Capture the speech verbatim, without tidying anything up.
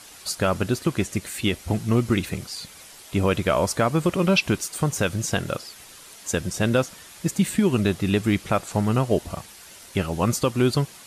Ausgabe des Logistik vier Punkt null Briefings. Die heutige Ausgabe wird unterstützt von Seven Senders. Seven Senders ist die führende Delivery-Plattform in Europa. Ihre One-Stop-Lösung